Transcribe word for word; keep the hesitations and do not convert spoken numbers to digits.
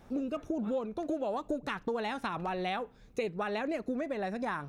มึงก็พูดวนก็กูบอกว่ากูกักตัวแล้วสามวันแล้วเจ็ดวันแล้วเนี่ยกูไม่เป็นอะไรสักอย่าง